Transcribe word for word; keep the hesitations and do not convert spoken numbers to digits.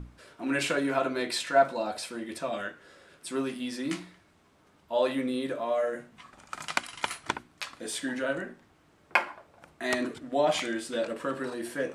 I'm going to show you how to make strap locks for your guitar. It's really easy. All you need are a screwdriver and washers that appropriately fit